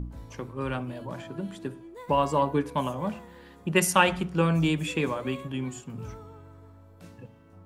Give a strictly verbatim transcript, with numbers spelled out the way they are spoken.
çok öğrenmeye başladım. İşte bazı algoritmalar var. Bir de scikit-learn diye bir şey var. Belki duymuşsundur.